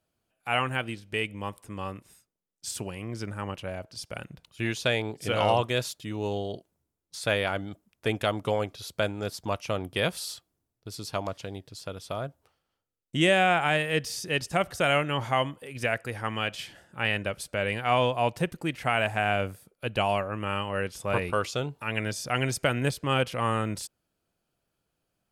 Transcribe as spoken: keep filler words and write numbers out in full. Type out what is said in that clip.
I don't have these big month to month swings in how much I have to spend. So you're saying so, in August you will say I'm think I'm going to spend this much on gifts. This is how much I need to set aside. Yeah, I it's it's tough because I don't know how exactly how much I end up spending. I'll I'll typically try to have a dollar amount where it's like per person. I'm gonna I'm gonna spend this much on